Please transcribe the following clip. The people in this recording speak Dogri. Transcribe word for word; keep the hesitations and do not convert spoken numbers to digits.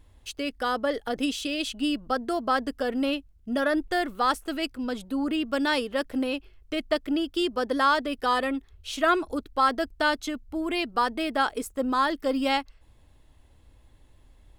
ते काबल अधिशेश गी बद्धोबद्ध करने, नरंतर वास्तविक मजदूरी बनाई रक्खने ते तकनीकी बदलाऽ दे कारण श्रम उत्पादकता च पूरे बाद्धे दा इस्तेमाल करियै